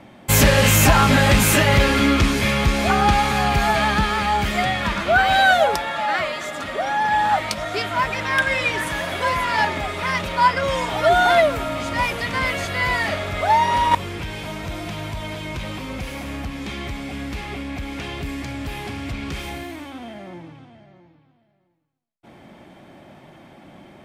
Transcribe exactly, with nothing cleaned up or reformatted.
Zusammen sind. Oh, yeah. Woo! Echt? Die Fucking Marys grüßen mit Malu und fünf Städte Milchschnitt.